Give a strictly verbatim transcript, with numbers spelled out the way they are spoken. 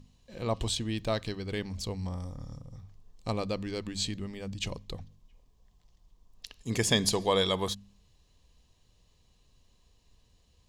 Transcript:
la possibilità che vedremo, insomma, alla W W D C duemiladiciotto. In che senso? Qual è la possibilità?